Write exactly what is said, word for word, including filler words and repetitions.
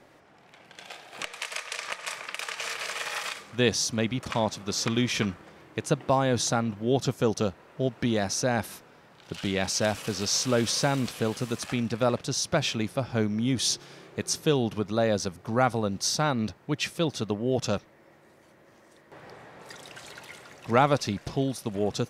This may be part of the solution. It's a biosand water filter, or B S F. The B S F is a slow sand filter that's been developed especially for home use. It's filled with layers of gravel and sand which filter the water. Gravity pulls the water